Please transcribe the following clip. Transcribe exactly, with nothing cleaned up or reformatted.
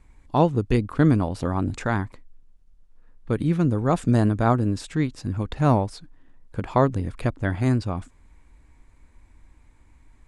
All the big criminals are on the track. But even the rough men about in the streets and hotels could hardly have kept their hands off.